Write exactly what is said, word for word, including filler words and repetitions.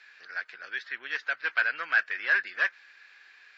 La que lo distribuye está preparando material didáctico.